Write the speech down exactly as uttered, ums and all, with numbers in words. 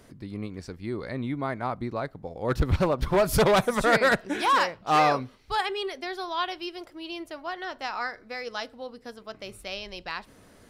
the uniqueness of you, and you might not be likable or developed whatsoever. True. Yeah, true. Um, but I mean, there's a lot of even comedians and whatnot that aren't very likable because of what they say, and they bash